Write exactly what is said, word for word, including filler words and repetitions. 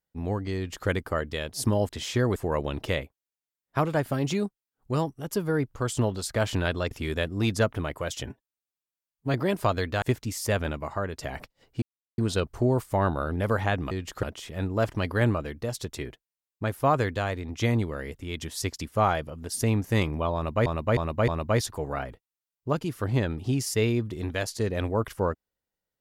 mortgage, credit card debt, small to share with four oh one k. How did I find you? Well, that's a very personal discussion I'd like with you that leads up to my question. My grandfather died at fifty-seven of a heart attack. He, he was a poor farmer, never had much, and left my grandmother destitute. My father died in January at the age of sixty-five of the same thing while on a, bi- on a, bi- on a, bi- on a bicycle ride. Lucky for him, he saved, invested, and worked for